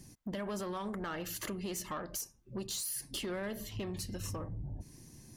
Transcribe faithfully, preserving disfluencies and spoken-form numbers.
There was a long knife through his heart, which skewered him to the floor.